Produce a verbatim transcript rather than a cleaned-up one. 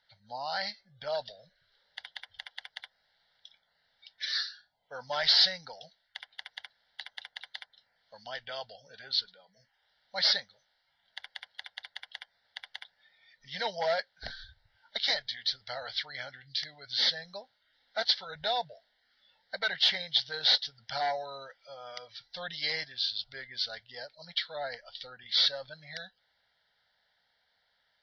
the my double or my single or my double, it is a double, my single. And you know what? I can't do to the power of three hundred two with a single. That's for a double. I better change this to the power of thirty-eight is as big as I get. Let me try a thirty-seven here.